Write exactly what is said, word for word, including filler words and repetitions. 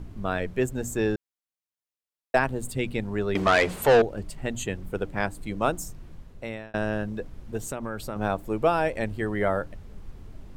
my businesses. That has taken really my full attention for the past few months, and the summer somehow flew by, and here we are